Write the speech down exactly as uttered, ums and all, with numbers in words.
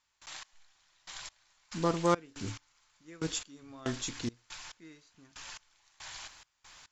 барбарики девочки и мальчики песня